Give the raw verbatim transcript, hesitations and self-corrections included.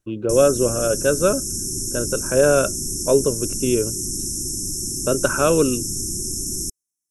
الجواز وهكذا، كانت الحياة ألطف بكتير. فأنت حاول